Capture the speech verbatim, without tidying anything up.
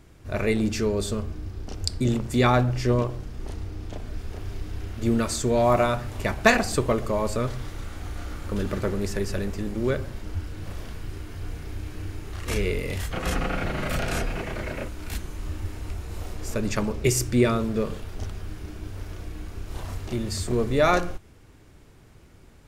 religioso, il viaggio di una suora che ha perso qualcosa, come il protagonista di Silent Hill due, e sta, diciamo, espiando il suo viaggio.